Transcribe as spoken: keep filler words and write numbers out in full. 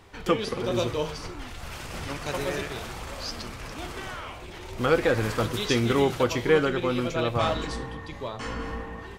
Mi ho sputato addosso. Non cadere. Ma perché se ne stanno tutti in gruppo? Ci credo che poi non ce la fanno. Sono tutti qua.